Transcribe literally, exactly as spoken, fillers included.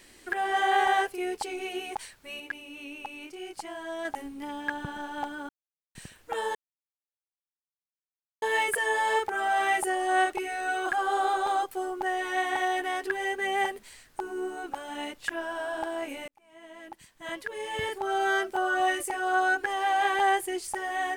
Refugee, we need each other now. Rise up, rise up, you hopeful men and women who might try again, and with one voice your message send.